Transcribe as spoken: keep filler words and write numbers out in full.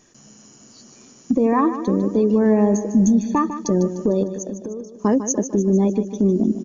Thereafter they were as "de facto" flags of those parts of the United Kingdom.